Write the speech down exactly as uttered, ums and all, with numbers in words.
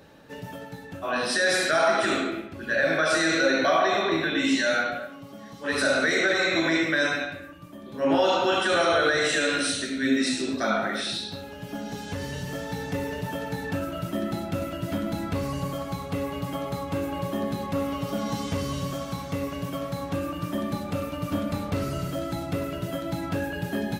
Our sincere gratitude to the Embassy of the Republic of Indonesia for its unwavering commitment to promote cultural relations between these two countries.